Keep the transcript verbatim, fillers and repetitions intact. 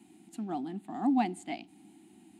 to roll in for our Wednesday.